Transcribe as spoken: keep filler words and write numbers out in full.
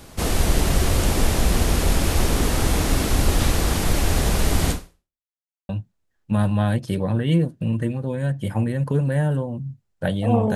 mà mà chị quản lý team của tôi á, chị không đi đám cưới con bé luôn, tại vì nó